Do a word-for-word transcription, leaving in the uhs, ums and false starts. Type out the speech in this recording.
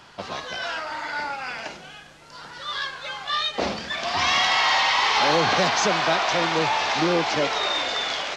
Stuff like that. Oh, yes, and back came the mule kick.